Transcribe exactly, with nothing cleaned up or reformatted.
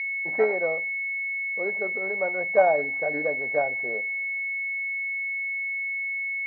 Y sí, ¿no? Por eso el problema no está en salir a quejarse.